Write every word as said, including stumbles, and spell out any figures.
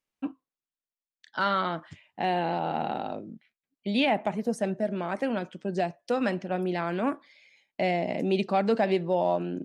Ah, eh, lì è partito Semper Mater, un altro progetto, mentre ero a Milano. Eh, mi ricordo che avevo